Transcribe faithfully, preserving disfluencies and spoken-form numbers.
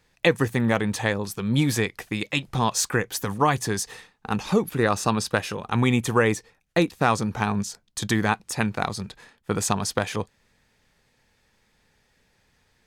Everything that entails the music, the eight-part scripts, the writers, and hopefully our summer special. And we need to raise eight thousand pounds to do that ten thousand for the summer special.